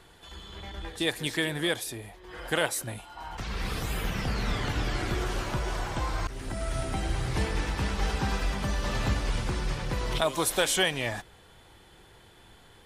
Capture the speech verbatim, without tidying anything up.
Техника инверсии. Красный. Опустошение.